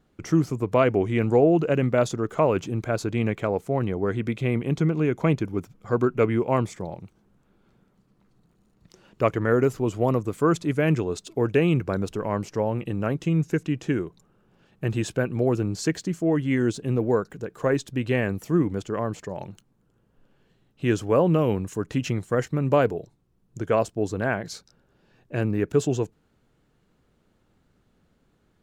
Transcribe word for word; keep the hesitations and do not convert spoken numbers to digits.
the truth of the Bible, he enrolled at Ambassador College in Pasadena, California, where he became intimately acquainted with Herbert W. Armstrong. Doctor Meredith was one of the first evangelists ordained by Mister Armstrong in nineteen fifty-two, and he spent more than sixty-four years in the work that Christ began through Mister Armstrong. He is well known for teaching freshman Bible, the Gospels and Acts, and the epistles of